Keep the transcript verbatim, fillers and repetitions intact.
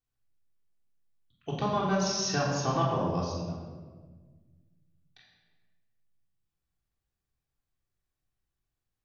O tamamen sen- sana bağlı aslında.